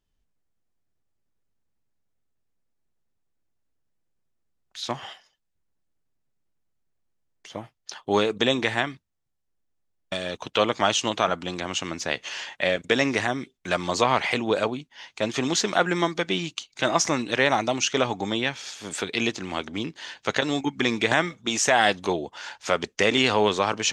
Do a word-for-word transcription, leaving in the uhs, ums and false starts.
صح. صح. وبيلينجهام، آه كنت اقول لك معلش نقطه على بيلينجهام عشان ما انساهاش. آه بيلينجهام لما ظهر حلو قوي كان في الموسم قبل ما مبابي يجي، كان اصلا الريال عندها مشكله هجوميه في, في قله المهاجمين، فكان وجود بيلينجهام بيساعد جوه، فبالتالي هو ظهر